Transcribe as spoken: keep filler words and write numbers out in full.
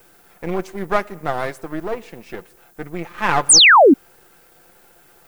in which we recognize the relationships that we have with